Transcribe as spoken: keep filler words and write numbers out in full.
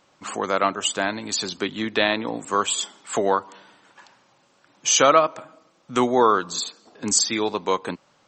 before that understanding. He says, but you, Daniel, verse four, shut up the words and seal the book. And